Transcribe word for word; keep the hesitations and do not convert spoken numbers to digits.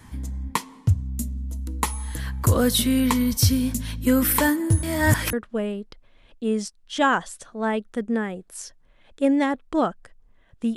Weight is just like the knights. In that book, the